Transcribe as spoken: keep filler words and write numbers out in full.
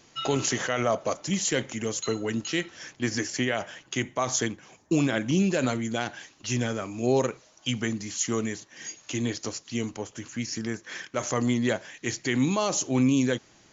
Concejala Patricia Quiroz Pehuenche les desea que pasen una linda Navidad llena de amor y bendiciones, que en estos tiempos difíciles la familia esté más unida.